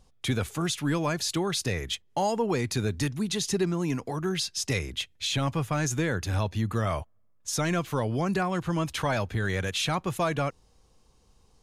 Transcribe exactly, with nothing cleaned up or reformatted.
To the first real-life store stage, all the way to the did we just hit a million orders stage, Shopify's there to help you grow. Sign up for a one dollar per month trial period at Shopify dot com.